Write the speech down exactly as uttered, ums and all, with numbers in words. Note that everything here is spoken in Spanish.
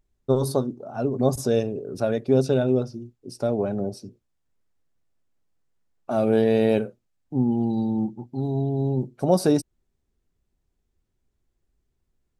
No, son, algo, no sé, sabía que iba a ser algo así. Está bueno ese. A ver, mm, mm, ¿cómo se dice?